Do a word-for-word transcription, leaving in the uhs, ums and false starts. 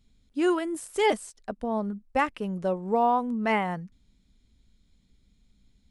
You insist upon backing the wrong man.